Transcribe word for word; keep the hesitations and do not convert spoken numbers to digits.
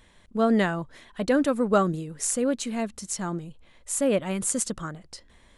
Well, no, I don't overwhelm you. Say what you have to tell me. Say it, I insist upon it.